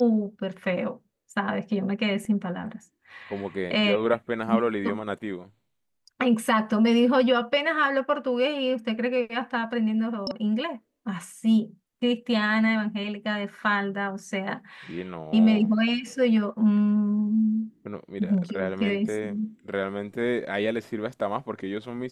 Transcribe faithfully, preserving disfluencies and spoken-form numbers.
súper feo, ¿sabes? Que yo me quedé sin palabras. Como que yo a Eh, duras penas hablo el idioma nativo. exacto, me dijo, yo apenas hablo portugués y usted cree que yo ya estaba aprendiendo inglés. Así, cristiana, evangélica, de falda, o sea, Y y me no. dijo eso y yo, mm, Bueno, mira, yo quedé realmente, sin... realmente a ella le sirve hasta más porque ellos son mis